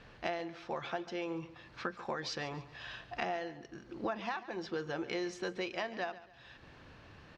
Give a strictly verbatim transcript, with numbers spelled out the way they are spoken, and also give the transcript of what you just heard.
and for hunting, for coursing. And what happens with them is that they end up